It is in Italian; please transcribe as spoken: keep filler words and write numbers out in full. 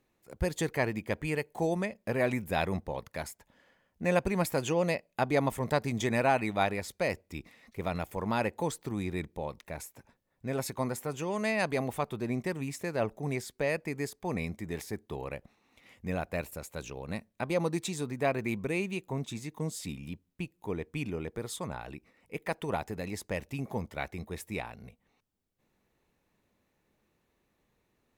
per cercare di capire come realizzare un podcast. Nella prima stagione abbiamo affrontato in generale i vari aspetti che vanno a formare e costruire il podcast. Nella seconda stagione abbiamo fatto delle interviste da alcuni esperti ed esponenti del settore. Nella terza stagione abbiamo deciso di dare dei brevi e concisi consigli, piccole pillole personali e catturate dagli esperti incontrati in questi anni.